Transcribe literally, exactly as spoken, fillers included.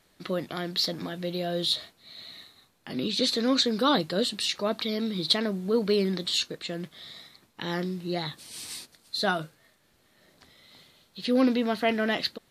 point nine percent of my videos. And he's just an awesome guy. Go subscribe to him. His channel will be in the description. And yeah. So, if you want to be my friend on Xbox,